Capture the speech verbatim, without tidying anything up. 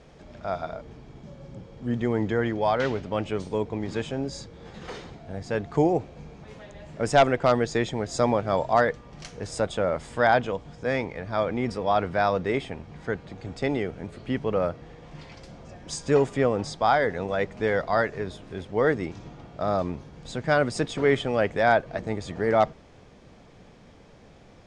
uh, redoing Dirty Water with a bunch of local musicians. And I said, cool. I was having a conversation with someone how art is such a fragile thing and how it needs a lot of validation for it to continue and for people to still feel inspired and like their art is, is worthy. Um, so kind of a situation like that, I think is a great opportunity.